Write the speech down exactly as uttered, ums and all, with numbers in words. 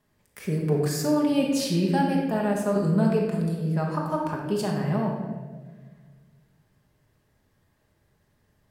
그 목소리의 질감에 따라서 음악의 분위기가 확확 바뀌잖아요.